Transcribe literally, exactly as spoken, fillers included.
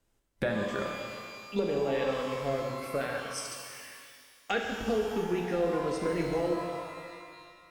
Benadryl. Let me lay it on you hard and fast. I propose that we go to as many roll